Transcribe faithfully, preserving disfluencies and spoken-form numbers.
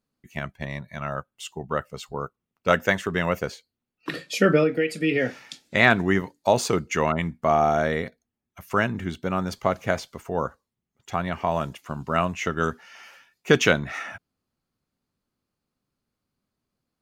campaign and our school breakfast work. Doug, thanks for being with us. Sure, Billy. Great to be here. And we've also joined by a friend who's been on this podcast before, Tanya Holland from Brown Sugar Kitchen.